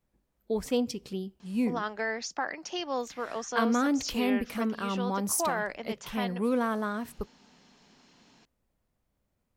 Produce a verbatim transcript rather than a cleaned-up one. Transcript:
authentically you. Longer Spartan tables were also our mind can become our monster. It can rule our life.